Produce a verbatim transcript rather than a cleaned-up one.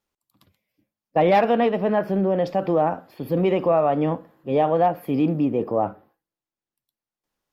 Gallardonek defendatzen duen estatua, zuzenbidekoa baino, gehiago da zirinbidekoa.